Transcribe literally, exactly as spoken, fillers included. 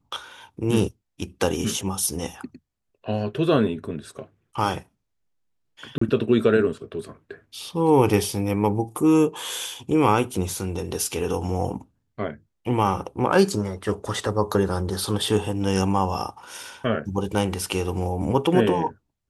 うん。に行ったりうん。しますね。ああ、登山に行くんですか？はい。どういったとこ行かれるんですか、登山って。そうですね。まあ僕、今愛知に住んでんですけれども、はい。まあ、まあ愛知には一応越したばっかりなんで、その周辺の山ははい。登れないんですけれども、もともとええ。